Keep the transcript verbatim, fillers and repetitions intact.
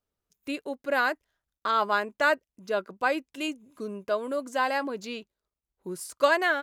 ती उपरांत अवांताद जगपा इतली गुंतवणूक जाल्या म्हजी, हुस्को ना.